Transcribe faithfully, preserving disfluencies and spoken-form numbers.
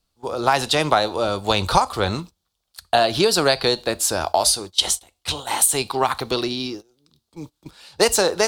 Liza Jane by uh, Wayne Cochran. Uh, here's a record that's uh, also just a classic rockabilly. That's a